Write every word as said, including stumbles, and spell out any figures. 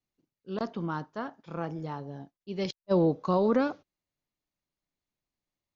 la tomata ratllada i deixeu-ho coure